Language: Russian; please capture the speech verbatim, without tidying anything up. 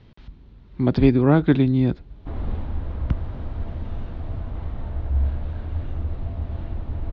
Матвей дурак или нет?